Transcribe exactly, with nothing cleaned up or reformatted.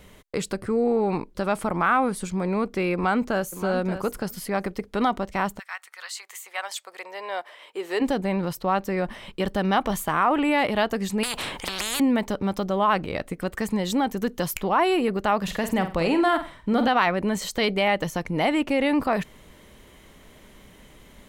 Iš tokių tave formavusių žmonių, tai Mantas, Mantas. Mikuckas, tu su juo kaip tik Pino podcastą, ką tik rašytis į vienas iš pagrindinių į Vinted investuotojų. Ir tame pasaulyje yra toks, žinai, lean metodologija. Tai vad, kas nežino, tai tu testuoji, jeigu tau kažkas nepaina, nu davai, vadinasi, šitą idėją tiesiog neveikia rinko.